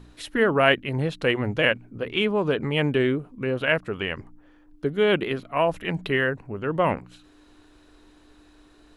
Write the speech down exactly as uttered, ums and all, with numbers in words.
Shakespeare writes in his statement that the evil that men do lives after them. The good is oft interred with their bones.